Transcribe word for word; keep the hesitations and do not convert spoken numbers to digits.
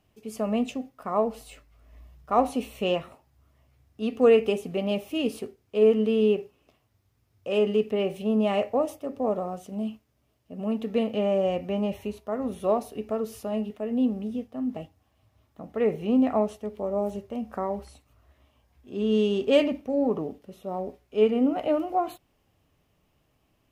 especialmente o cálcio, cálcio e ferro. E por ele ter esse benefício, ele, ele previne a osteoporose, né? É muito é, benefício para os ossos e para o sangue, e para a anemia também. Então, previne a osteoporose, tem cálcio. E ele puro, pessoal, ele não, eu não gosto.